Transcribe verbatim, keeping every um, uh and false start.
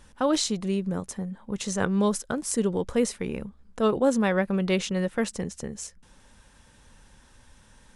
I wish you'd leave Milton, which is a most unsuitable place for you, though it was my recommendation in the first instance.